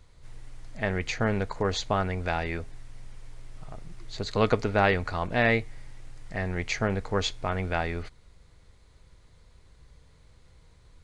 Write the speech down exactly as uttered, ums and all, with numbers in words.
and return the corresponding value. Um, so it's going to look up the value in column A and return the corresponding value